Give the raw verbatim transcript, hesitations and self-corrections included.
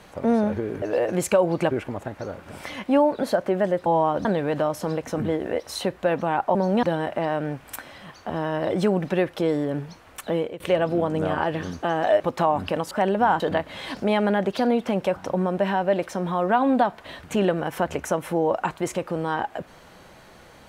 Mm. Hur, vi ska odla. Hur ska man tänka där? Jo, så att det är väldigt bra nu idag som liksom mm. blir super bara många äh, äh, jordbruk i i flera våningar mm. eh, på taken och själva. Mm. Men jag menar, det kan ju tänka att om man behöver liksom ha Roundup till och med för att liksom få att vi ska kunna